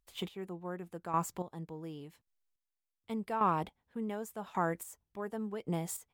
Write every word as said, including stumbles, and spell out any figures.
should hear the word of the gospel and believe. And God, who knows the hearts, bore them witness